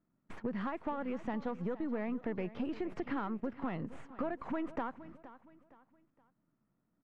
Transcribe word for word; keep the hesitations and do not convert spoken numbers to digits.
With high-quality essentials you'll be wearing for vacations to come with Quince. Go to quince dot com.